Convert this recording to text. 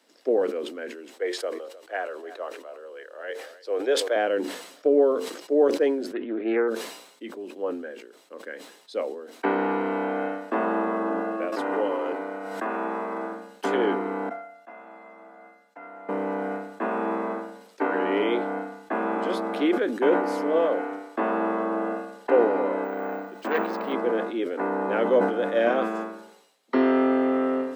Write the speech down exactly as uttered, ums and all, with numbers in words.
four of those measures based on the pattern we talked about earlier, all right? So in this pattern, four, four things that you hear equals one measure, okay? So we're, that's one, two, three, just keep it good and slow, four, the trick is keeping it even. Now go up to the F,